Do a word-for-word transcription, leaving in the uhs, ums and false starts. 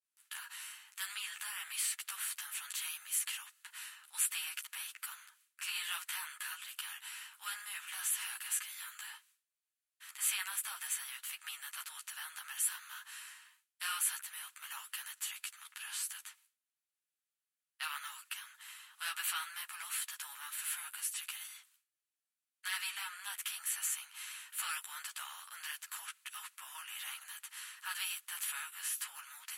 Den mildare myskdoften från Jamies kropp och stekt bacon, klirr av tändtallrikar och en mulas höga skriande. Det senaste av dessa ljud fick minnet att återvända med detsamma. Jag satte mig upp med lakanet tryckt mot bröstet. Jag var naken och jag befann mig på loftet ovanför Fergus tryckeri. När vi lämnat Kingsassing föregående dag under ett kort uppehåll i regnet hade vi hittat Fergus tålmodigt